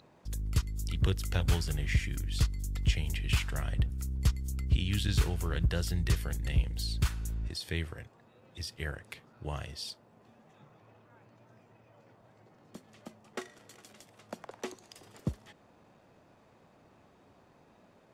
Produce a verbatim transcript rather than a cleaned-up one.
He puts pebbles in his shoes to change his stride. He uses over a dozen different names. His favorite is Eric Wise.